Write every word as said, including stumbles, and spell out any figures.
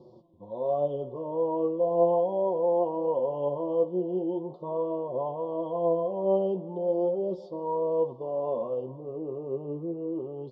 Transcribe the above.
by the loving kindness of thy mercy.